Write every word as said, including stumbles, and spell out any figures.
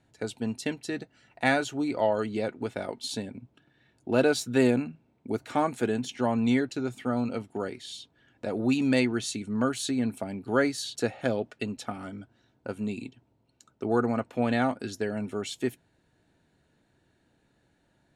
has been tempted as we are, yet without sin. Let us then, with confidence, draw near to the throne of grace, that we may receive mercy and find grace to help in time of need. The word I want to point out is there in verse fifteen.